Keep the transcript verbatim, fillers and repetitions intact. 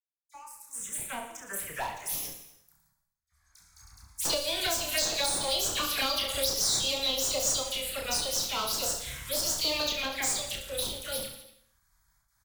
Postos de saúde das cidades. Segundo as investigações, a fraude persistia na inserção de informações falsas no sistema de marcação de consulta